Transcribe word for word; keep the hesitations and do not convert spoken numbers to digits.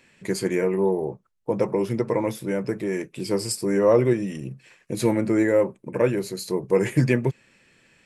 que sería algo contraproducente para un estudiante que quizás estudió algo y en su momento diga, rayos, esto, perdí el tiempo